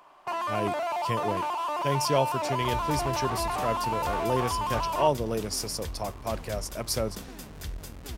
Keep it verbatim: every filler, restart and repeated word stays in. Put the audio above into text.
I can't wait. Thanks, y'all, for tuning in. Please make sure to subscribe to the latest and catch all the latest Sys Up Talk podcast episodes.